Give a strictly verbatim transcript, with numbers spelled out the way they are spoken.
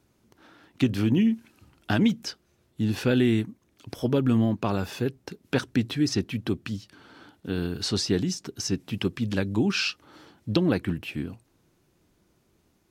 qui est devenu un mythe. Il fallait probablement par la fête perpétuer cette utopie euh, socialiste, cette utopie de la gauche dans la culture.